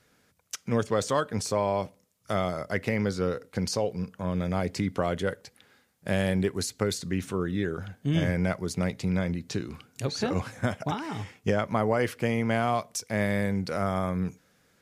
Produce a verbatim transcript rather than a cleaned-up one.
Northwest Arkansas, uh, I came as a consultant on an I T project, and it was supposed to be for a year, mm. and that was nineteen ninety-two. Okay. So, wow. Yeah, my wife came out, and um,